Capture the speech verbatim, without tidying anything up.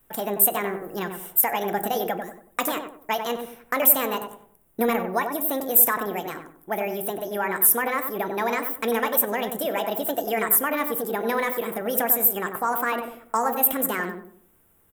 okay, then sit down and, you know, start writing the book today, you'd go, I can't, right? And understand that no matter what you think is stopping you right now, whether you think that you are not smart enough, you don't know enough, I mean, there might be some learning to do, right? But if you think that you're not smart enough, you think you don't know enough, you don't have the resources, you're not qualified, all of this comes down